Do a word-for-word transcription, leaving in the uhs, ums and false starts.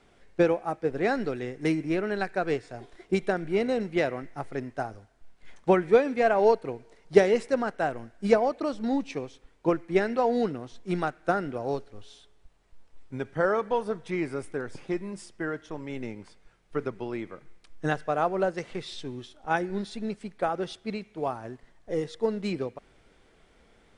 pero apedreándole le hirieron en la cabeza y también le enviaron afrentado. Volvió a enviar a otro y a éste mataron, y a otros muchos, golpeando a unos y matando a otros. In the parables of Jesus, there's hidden spiritual meanings for the believer. En las parábolas de Jesús hay un significado espiritual escondido.